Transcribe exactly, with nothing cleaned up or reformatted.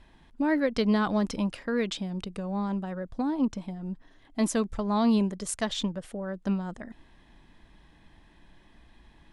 Margaret did not want to encourage him to go on by replying to him, and so prolonging the discussion before the mother.